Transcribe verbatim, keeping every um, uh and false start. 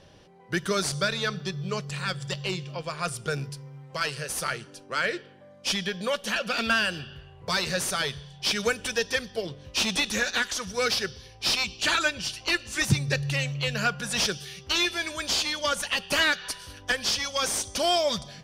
Because Maryam did not have the aid of a husband by her side, right? She did not have a man by her side. She went to the temple. She did her acts of worship. She challenged everything that came in her position. Even when she was attacked and she was told